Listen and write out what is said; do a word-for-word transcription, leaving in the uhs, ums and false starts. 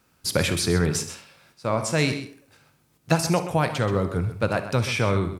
special series. So I'd say that's not quite Joe Rogan, but that does show